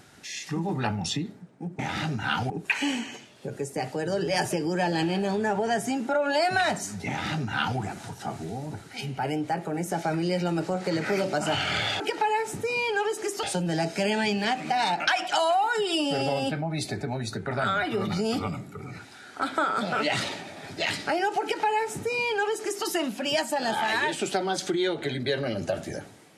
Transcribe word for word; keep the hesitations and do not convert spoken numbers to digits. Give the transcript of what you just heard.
Luego hablamos, ¿sí? Ya, Mau. Yo que este acuerdo le asegura a la nena una boda sin problemas. Ya, Maura, por favor. Emparentar con esa familia es lo mejor que le pudo pasar. ¿Qué paraste? ¿No ves que estos son de la crema y nata? ¡Ay, ay! Perdón, te moviste, te moviste, perdón. Ay, oye. Perdóname, perdóname. Ajá. Ya, ya. Ay, no, ¿por qué paraste? ¿No ves que esto se enfría, Salazar? Ay, esto está más frío que el invierno en la Antártida.